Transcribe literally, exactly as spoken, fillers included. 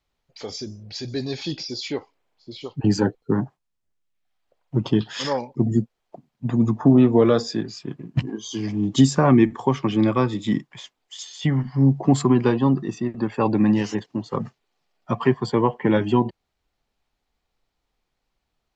Enfin, c'est c'est bénéfique, c'est sûr. C'est sûr. Exact, ouais. Ok. Non, non. Donc, du, donc, du coup, oui, voilà, c'est, c'est, je dis ça à mes proches en général. J'ai dit, si vous consommez de la viande, essayez de le faire de manière responsable. Après, il faut savoir que la viande